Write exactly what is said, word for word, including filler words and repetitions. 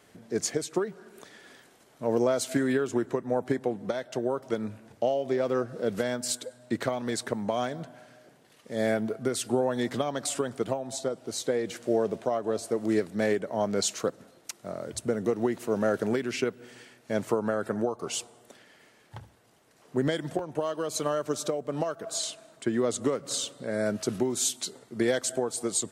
its history. Over the last few years, we put more people back to work than all the other advanced economies combined. And this growing economic strength at home set the stage for the progress that we have made on this trip. Uh, it's been a good week for American leadership and for American workers. We made important progress in our efforts to open markets to U S goods and to boost the exports that support